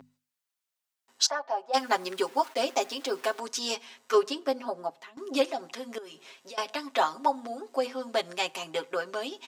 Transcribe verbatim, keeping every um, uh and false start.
Sau thời gian làm nhiệm vụ quốc tế tại chiến trường Campuchia, cựu chiến binh Hùng Ngọc Thắng với lòng thương người và trăn trở mong muốn quê hương mình ngày càng được đổi mới,